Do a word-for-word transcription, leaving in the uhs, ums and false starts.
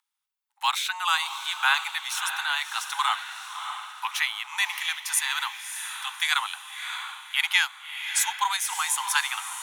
വർഷങ്ങളായി ഈ ബാങ്കിന്റെ വിശ്വസ്തനായ കസ്റ്റമറാണ്. പക്ഷെ ഇന്ന് എനിക്ക് ലഭിച്ച സേവനം തൃപ്തികരമല്ല. എനിക്ക് സൂപ്പർവൈസറുമായി സംസാരിക്കണം.